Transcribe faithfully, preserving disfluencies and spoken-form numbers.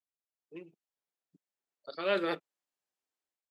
إمم. خلاص بقى.